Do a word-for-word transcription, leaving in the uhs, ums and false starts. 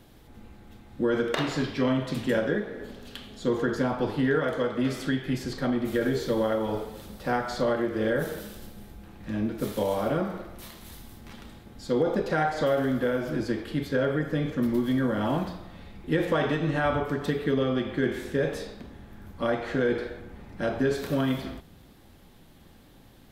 where the pieces join together. So for example here, I've got these three pieces coming together, so I will tack solder there and at the bottom. So what the tack soldering does is it keeps everything from moving around. If I didn't have a particularly good fit, I could, at this point,